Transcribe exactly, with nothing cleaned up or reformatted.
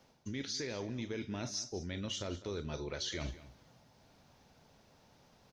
Irse a un nivel más o menos alto de maduración.